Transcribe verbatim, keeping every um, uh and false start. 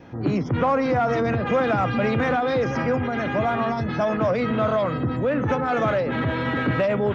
Historia de Venezuela, primera vez que un venezolano lanza un no-hit no run. Wilson Álvarez debutó.